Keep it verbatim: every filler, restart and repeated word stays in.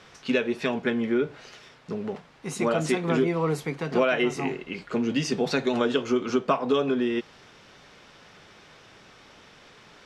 qu'il avait fait en plein milieu. Donc bon. Et c'est voilà, comme ça que va je, vivre le spectateur. Voilà, et, et comme je dis, c'est pour ça qu'on va dire que je, je pardonne les...